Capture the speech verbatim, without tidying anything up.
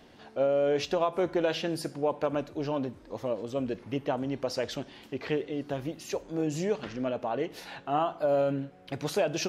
Euh, je te rappelle que la chaîne, c'est pouvoir permettre aux gens, enfin aux hommes d'être déterminés, passer à l'action et créer ta vie sur mesure. J'ai du mal à parler. Hein. Euh, et pour ça, il y a deux choses.